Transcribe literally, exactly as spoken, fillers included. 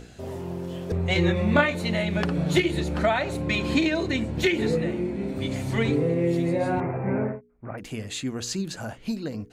In the mighty name of Jesus Christ, be healed in Jesus' name. Be free in Jesus' name. Right here, she receives her healing